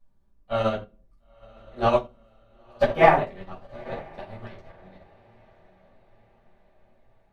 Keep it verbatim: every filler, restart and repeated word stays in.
เออแล้วจะแก้อะไรดีไหมครับถ้าเกิดจะให้ใหม่อีกครั้งหนึ่งเนี่ย